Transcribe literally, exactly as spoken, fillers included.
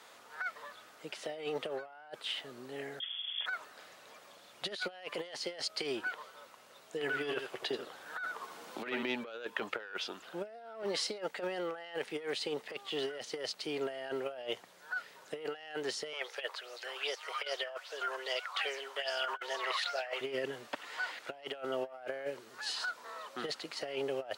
exciting to watch, and they're just like an S S T. They're beautiful too. What do you mean by that comparison? Well, when you see them come in and land, if you've ever seen pictures of S S T land, why, they land the same principle. They get the head up and the neck turned down, and then they slide in and glide on the water. And it's just exciting to watch.